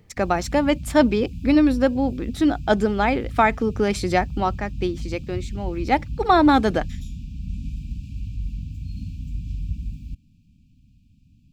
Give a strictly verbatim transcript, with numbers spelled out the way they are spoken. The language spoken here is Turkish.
başka başka ve tabii günümüzde bu bütün adımlar farklılıklaşacak, muhakkak değişecek, dönüşüme uğrayacak. Bu manada da